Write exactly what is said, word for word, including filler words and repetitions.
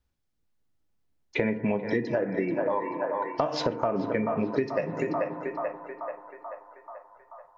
كانت مدتها قد ايه؟ اه اقصر حرب كانت مدتها قد ايه؟